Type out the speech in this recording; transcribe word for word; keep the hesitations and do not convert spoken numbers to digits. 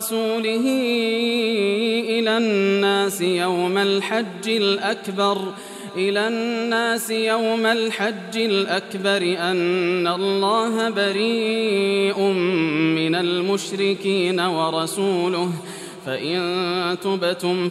رسوله إلى الناس يوم الحج الأكبر إلى الناس يوم الحج الأكبر أن الله بريء من المشركين ورسوله فإن تبتم